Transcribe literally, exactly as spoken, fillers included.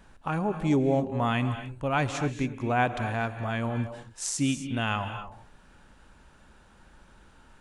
I hope you won't mind, but I should be glad to have my own seat now.